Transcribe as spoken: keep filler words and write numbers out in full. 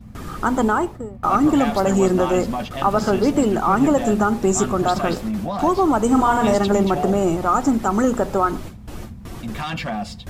அந்த நாய்க்கு ஆங்கிலம் பழகி இருந்தது. அவர்கள் வீட்டில் ஆங்கிலத்தில் தான் பேசிக் கொண்டார்கள். கோபம் அதிகமான நேரங்களில் மட்டுமே ராஜன் தமிழில் கத்துவான்.